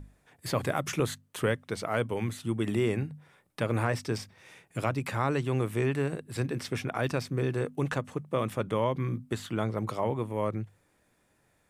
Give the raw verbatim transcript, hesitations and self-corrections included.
ist auch der Abschlusstrack des Albums Jubiläen. Darin heißt es, radikale junge Wilde sind inzwischen altersmilde, unkaputtbar und verdorben, bis zu langsam grau geworden.